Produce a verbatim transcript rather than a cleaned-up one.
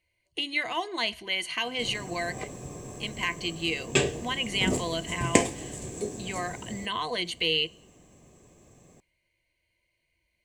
In your own life, Liz, how has your work impacted you? One example of how your knowledge base